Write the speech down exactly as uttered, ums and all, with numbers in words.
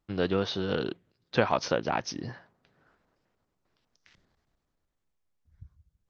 的就是最好吃的炸鸡。